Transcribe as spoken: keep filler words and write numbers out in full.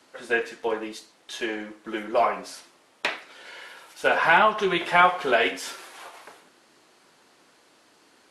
represented by these two blue lines. So how do we calculate